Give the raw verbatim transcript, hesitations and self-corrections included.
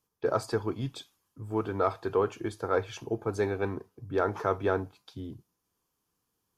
Der Asteroid wurde nach der deutsch-österreichischen Opernsängerin Bianca Bianchi